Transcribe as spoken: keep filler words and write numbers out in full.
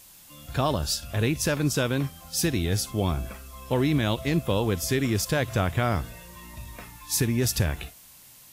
Call us at eight seven seven, Citius one or email info at citius tech dot com. Citius Tech.